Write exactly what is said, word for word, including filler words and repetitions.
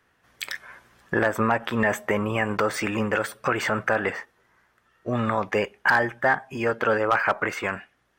Las máquinas tenían dos cilindros horizontales, uno de alta y otro de baja presión.